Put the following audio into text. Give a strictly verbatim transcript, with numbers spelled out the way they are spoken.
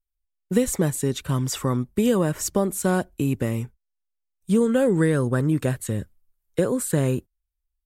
This message comes from B O F sponsor eBay. You'll know real when you get it. It'll say